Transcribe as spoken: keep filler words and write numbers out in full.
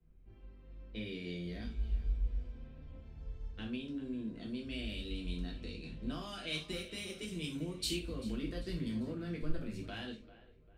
Ella. A mí, a mí me elimina Tegan. No, este, este, este es mi mood, chicos. Bolita, este es mi mood, no es mi cuenta principal.